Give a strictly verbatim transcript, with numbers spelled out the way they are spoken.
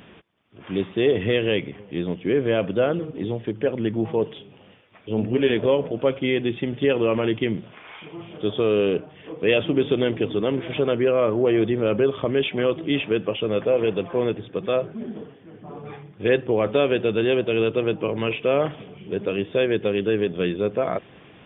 blessés, Hereg, ils les ont tués, Ve'abdan, ils ont fait perdre les goufotes. Ils ont brûlé les corps pour pas qu'il y ait des cimetières de Amalekim. ויעשו בסונם כרצונם, ושושן הבירה, הוא היהודים והבן חמש מאות איש, ואת פרשנתה, ואת דלפון, את הספתה, ואת פורתה, ואת הדליה, ואת הרידתה, ואת פרמשתה, ואת הריסאי, ואת הרידי, ואת ויזתה.